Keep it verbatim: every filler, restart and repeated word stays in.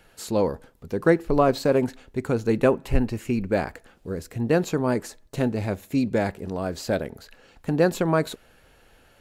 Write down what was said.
slower. But they're great for live settings because they don't tend to feed back, whereas condenser mics tend to have feedback in live settings. Condenser mics